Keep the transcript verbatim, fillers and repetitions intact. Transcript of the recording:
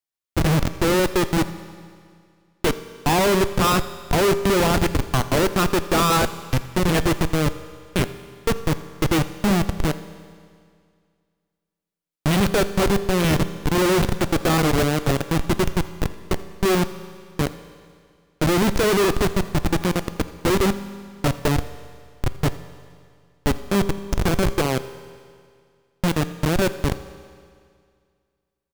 all of the con- all the theological, all the concept of God, and everything else. And then he starts publishing in relationship with God around that. And when we celebrate Christmas, we become a freedom of God. The Son of God.